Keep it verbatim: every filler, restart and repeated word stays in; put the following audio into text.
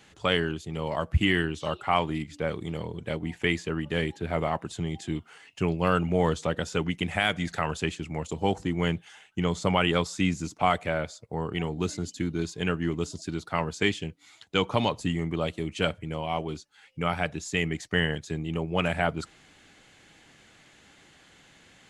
players, you know, our peers, our colleagues that, you know, that we face every day, to have the opportunity to, to learn more. It's like I said, we can have these conversations more. So hopefully when, you know, somebody else sees this podcast or, you know, listens to this interview or listens to this conversation, they'll come up to you and be like, yo, Jeff, you know, I was, you know, I had the same experience, and, you know, want to have this